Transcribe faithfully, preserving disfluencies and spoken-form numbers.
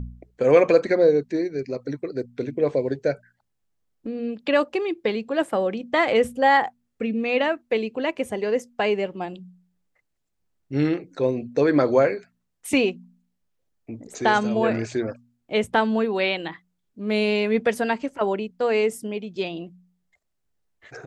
Pero bueno, platícame de ti, de la película, de tu película favorita. Mm, creo que mi película favorita es la primera película que salió de Spider-Man. Mm, con Tobey Maguire. Sí, Sí, está está muy, buenísima. está muy buena. Me- mi personaje favorito es Mary Jane.